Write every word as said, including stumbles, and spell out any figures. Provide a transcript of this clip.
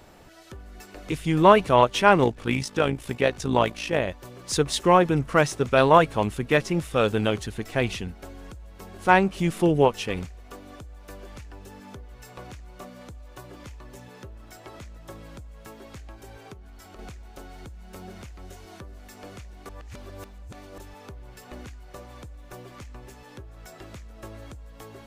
If you like our channel, please don't forget to like, share, subscribe and press the bell icon for getting further notification. Thank you for watching.